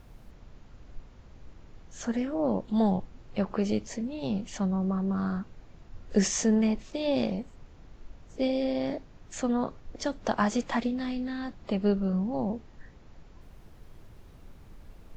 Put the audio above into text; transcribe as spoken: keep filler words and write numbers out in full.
それをもう翌日にそのまま薄めて、で、そのちょっと味足りないなって部分を